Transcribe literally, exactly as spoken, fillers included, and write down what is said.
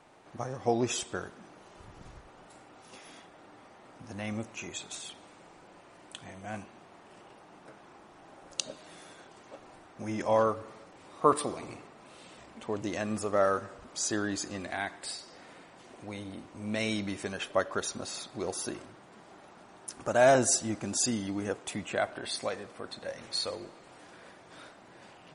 by your Holy Spirit. In the name of Jesus. Amen. We are hurtling toward the ends of our series in Acts. We may be finished by Christmas. We'll see. But as you can see, we have two chapters slated for today. So